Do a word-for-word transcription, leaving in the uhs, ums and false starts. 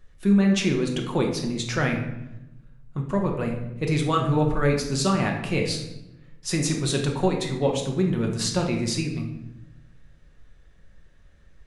Fu Manchu has dacoits in his train, and probably it is one who operates the Zayat Kiss, since it was a dacoit who watched the window of the study this evening.